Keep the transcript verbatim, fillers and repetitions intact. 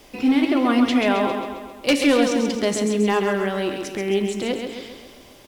The Connecticut Wine Trail, if you're listening to this and you've never really experienced it,